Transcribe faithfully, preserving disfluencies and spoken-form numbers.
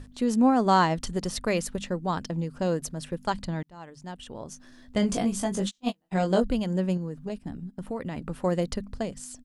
She was more alive to the disgrace which her want of new clothes must reflect on her daughter's nuptials than to any sense of shame at her eloping and living with Wickham a fortnight before they took place.